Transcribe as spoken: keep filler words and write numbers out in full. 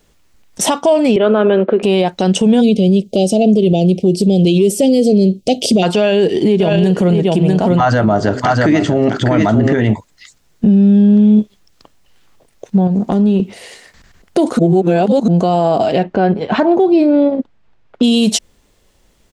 사건이 일어나면 그게 약간 조명이 되니까 사람들이 많이 보지만 내 일상에서는 딱히 마주할 일이 없는 그런 일이 느낌인가? 없는 그런 맞아 맞아. 맞아 그게 맞아. 종, 정말 그게 맞는 종... 표현인 것 같아. 음... 그만. 아니 또 그 뭐야? 뭔가 약간 한국인이